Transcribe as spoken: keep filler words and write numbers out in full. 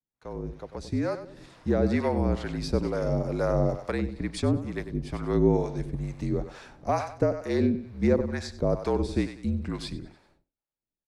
de capacidad, y allí vamos a realizar la, la preinscripción y la inscripción luego definitiva hasta el viernes catorce inclusive.